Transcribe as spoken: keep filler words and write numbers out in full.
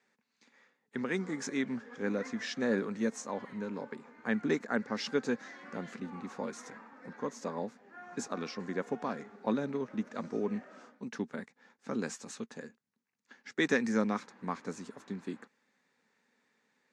Im Ring ging es eben relativ schnell und jetzt auch in der Lobby. Ein Blick, ein paar Schritte, dann fliegen die Fäuste. Und kurz darauf ist alles schon wieder vorbei. Orlando liegt am Boden und Tupac verlässt das Hotel. Später in dieser Nacht macht er sich auf den Weg.